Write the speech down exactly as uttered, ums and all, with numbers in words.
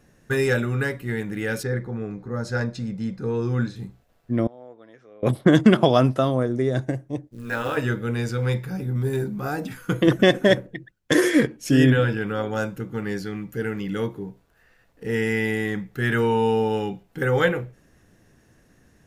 Media luna que vendría a ser como un croissant chiquitito dulce. No, con eso no aguantamos el día. No, yo con eso me caigo y me desmayo. Sí, no, Sí, yo no aguanto con eso, pero ni loco. Eh, pero, pero bueno.